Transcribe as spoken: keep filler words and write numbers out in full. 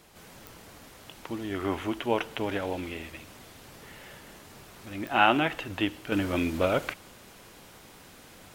Voel hoe je gevoed wordt door jouw omgeving. Breng aandacht diep in uw buik.